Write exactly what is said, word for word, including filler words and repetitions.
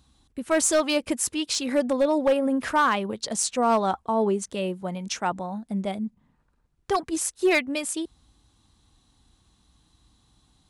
Before Sylvia could speak, she heard the little wailing cry which Estralla always gave when in trouble, and then, "Don't be scared, Missy.